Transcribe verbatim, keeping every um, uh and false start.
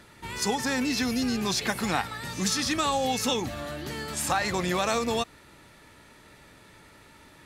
総勢にじゅうににんの刺客が牛島を襲う。最後に笑うのは